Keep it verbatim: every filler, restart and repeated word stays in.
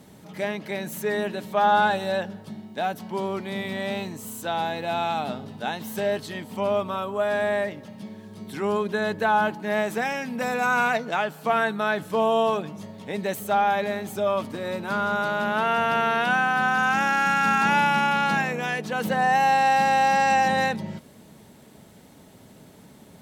Can conceal the fire that's burning inside out. I'm searching for my way through the darkness and the light. I'll find my voice in the silence of the night. I just am